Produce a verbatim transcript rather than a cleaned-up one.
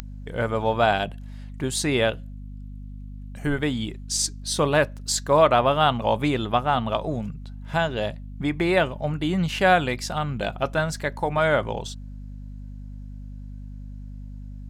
över vår värld. Du ser hur vi så lätt skadar varandra och vill varandra ont. Herre, vi ber om din kärleksande, att den ska komma över oss.